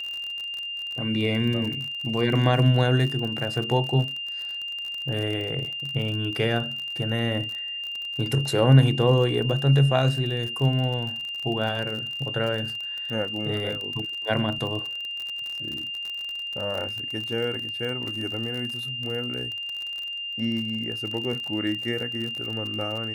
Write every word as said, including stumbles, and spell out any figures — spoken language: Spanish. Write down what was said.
Claro. También voy a armar un mueble que compré hace poco eh, en IKEA. Tiene instrucciones y todo y es bastante fácil. Es como jugar otra vez. Ah, como un Eh, Lego. arma todo. Sí. Ah, sí, qué chévere, qué chévere, porque yo también he visto esos muebles y hace poco descubrí que era que ellos te lo mandaban